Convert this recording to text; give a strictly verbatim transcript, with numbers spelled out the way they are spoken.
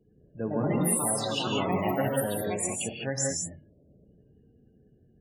The woman thought she had never heard of such a person.